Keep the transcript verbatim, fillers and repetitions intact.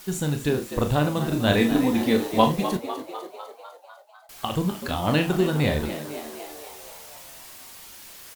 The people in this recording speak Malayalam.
സെനറ്റ് പ്രധാനമന്ത്രി നരേന്ദ്രമോദിക്ക് വമ്പിച്ച അതൊന്ന് കാണേണ്ടത് തന്നെയായിരുന്നു.